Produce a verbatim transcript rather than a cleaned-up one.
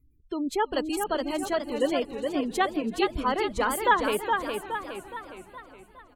तुमच्या प्रतिस्पर्ध्यांच्या तुलनेत तुमच्या किमती फारच जास्त आहेत.